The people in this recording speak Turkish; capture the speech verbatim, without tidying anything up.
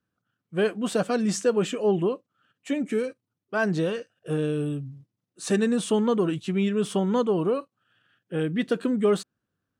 Ve bu sefer liste başı oldu. Çünkü bence e, senenin sonuna doğru, iki bin yirmi sonuna doğru e, bir takım görsel